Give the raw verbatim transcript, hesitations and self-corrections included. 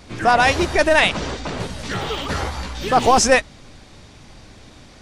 さあ雷撃が出ない。さあ小足で